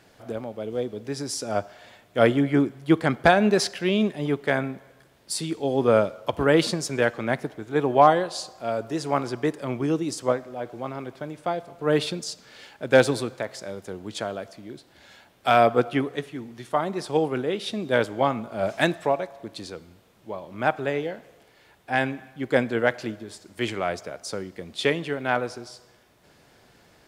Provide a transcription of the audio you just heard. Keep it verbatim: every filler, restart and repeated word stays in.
demo, by the way, but this is, uh, you, you, you can pan the screen and you can see all the operations, and they're connected with little wires. Uh, this one is a bit unwieldy, it's like one hundred twenty-five operations. Uh, there's also a text editor, which I like to use. Uh, but you, if you define this whole relation, there's one uh, end product, which is a, well, a map layer, and you can directly just visualize that. So you can change your analysis,